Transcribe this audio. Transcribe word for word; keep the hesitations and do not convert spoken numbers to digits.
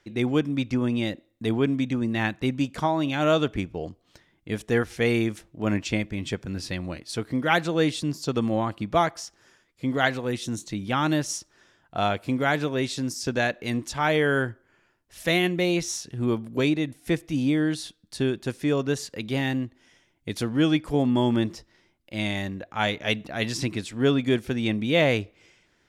They wouldn't be doing it. They wouldn't be doing that. They'd be calling out other people if their fave won a championship in the same way. So congratulations to the Milwaukee Bucks. Congratulations to Giannis. Uh, congratulations to that entire fan base who have waited fifty years to, to feel this again. It's a really cool moment, and I, I I just think it's really good for the N B A.